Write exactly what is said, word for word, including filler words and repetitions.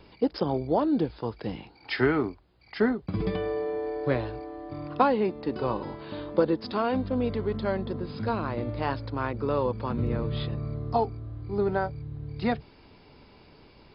It's a wonderful thing. True, true. Well, I hate to go, but it's time for me to return to the sky and cast my glow upon the ocean. Oh, Luna, do you have...